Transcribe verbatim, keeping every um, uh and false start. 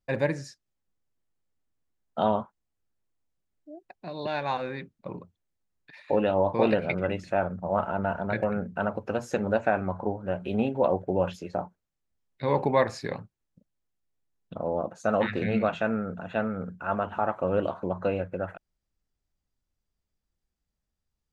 الفاريز. اه. الله العظيم الله. خوليان، هو خوليان واضح الفاريز فعلا. هو انا انا كنت انا كنت بس المدافع المكروه ده انيجو او كوبارسي، صح؟ هو كوبارسي اه. هو بس انا قلت انيجو يعني عشان عشان عمل حركة غير اخلاقية كده.